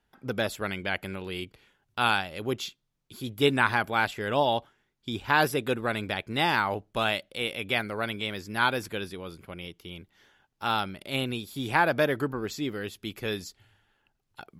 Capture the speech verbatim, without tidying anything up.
the best running back in the league, uh, which he did not have last year at all. He has a good running back now, but it, again, the running game is not as good as it was in twenty eighteen. Um, and he, he had a better group of receivers because